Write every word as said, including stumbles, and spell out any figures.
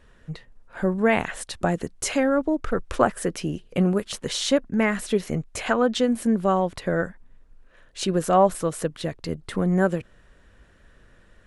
Harassed by the terrible perplexity in which the shipmaster's intelligence involved her, she was also subjected to another